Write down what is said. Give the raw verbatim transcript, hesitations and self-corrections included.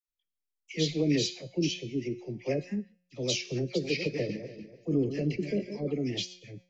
És la més aconseguida i completa de les sonates de capella, una autèntica obra mestra.